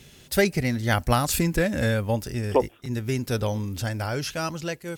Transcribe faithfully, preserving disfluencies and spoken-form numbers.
twee keer in het jaar plaatsvindt. Hè? Uh, want uh, in de winter dan zijn de huiskamers lekker